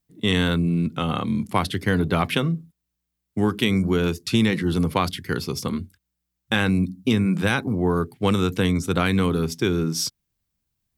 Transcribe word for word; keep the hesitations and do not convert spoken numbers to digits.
in um, foster care and adoption, working with teenagers in the foster care system. And in that work, one of the things that I noticed is